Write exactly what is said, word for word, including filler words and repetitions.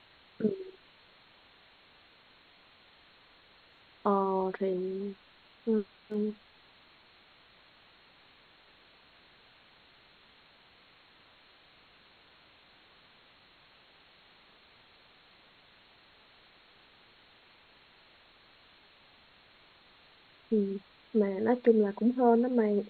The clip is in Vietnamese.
Ừm. Ờ, thì ừm, ừm. Ừm, mà nói chung là cũng hên á mày.